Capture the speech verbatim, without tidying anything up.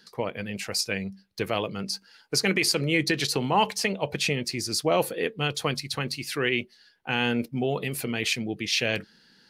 Quite an interesting development. There's going to be some new digital marketing opportunities as well for I T M A twenty twenty-three, and more information will be shared.